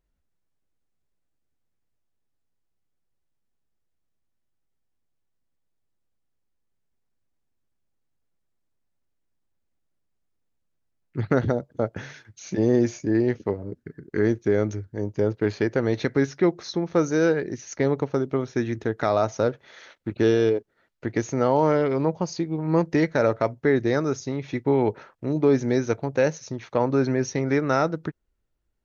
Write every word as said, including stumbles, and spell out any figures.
Sim, sim, pô. Eu entendo, eu entendo perfeitamente. É por isso que eu costumo fazer esse esquema que eu falei pra você de intercalar, sabe? Porque, porque senão eu não consigo manter, cara. Eu acabo perdendo assim, fico um, dois meses, acontece assim, de ficar um, dois meses sem ler nada,